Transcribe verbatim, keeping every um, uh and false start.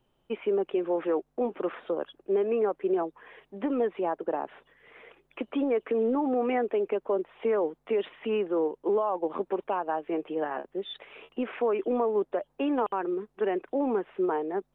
que envolveu um professor, na minha opinião, demasiado grave, que tinha que, no momento em que aconteceu, ter sido logo reportada às entidades, e foi uma luta enorme durante uma semana